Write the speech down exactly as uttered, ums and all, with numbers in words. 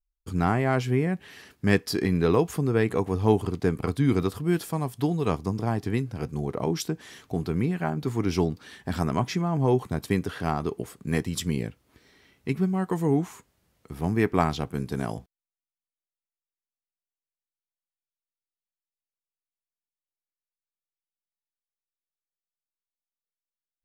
najaarsweer. Met in de loop van de week ook wat hogere temperaturen. Dat gebeurt vanaf donderdag. Dan draait de wind naar het noordoosten. Komt er meer ruimte voor de zon. En gaan de maxima omhoog naar twintig graden of net iets meer. Ik ben Marco Verhoef van Weerplaza punt n l.